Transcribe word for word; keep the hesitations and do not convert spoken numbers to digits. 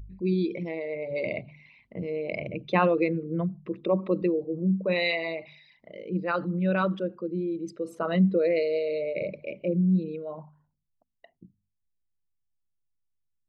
Qui, ehm, ehm, è chiaro che non purtroppo devo comunque ehm, il ra il mio raggio, ecco, di di spostamento è è è minimo.